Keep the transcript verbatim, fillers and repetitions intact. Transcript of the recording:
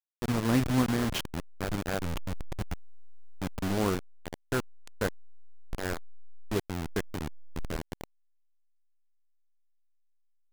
in the Langmore Mansion, having had more